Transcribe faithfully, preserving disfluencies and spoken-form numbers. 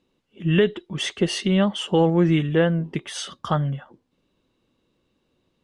Yella-d uskasi sɣur wid yellan deg tzeqqa-nni.